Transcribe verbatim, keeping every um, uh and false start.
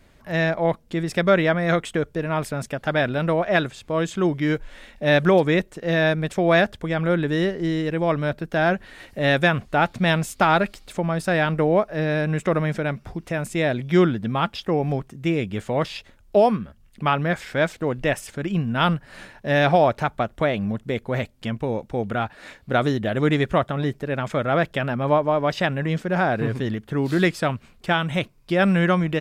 Eh, och vi ska börja med högst upp i den allsvenska tabellen då. Elfsborg slog ju eh, Blåvitt eh, med två ett på Gamla Ullevi i rivalmötet där. Eh, väntat men starkt får man ju säga ändå. Eh, nu står de inför en potentiell guldmatch då mot Degerfors. Om Malmö F F då dessförinnan eh, har tappat poäng mot B K Häcken på, på Bra, Bravida. Det var det vi pratade om lite redan förra veckan. Men vad, vad, vad känner du inför det här, mm. Filip? Tror du liksom, kan Häcken, nu är de ju